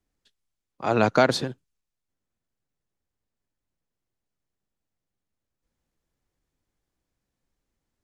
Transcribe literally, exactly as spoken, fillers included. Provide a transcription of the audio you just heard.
A la cárcel.